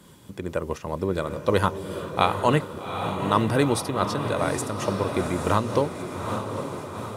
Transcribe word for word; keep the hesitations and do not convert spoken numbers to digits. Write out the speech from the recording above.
তিনি তার ঘোষণার মাধ্যমে জানান। তবে হ্যাঁ, অনেক নামধারী মুসলিম আছেন যারা ইসলাম সম্পর্কে বিভ্রান্ত,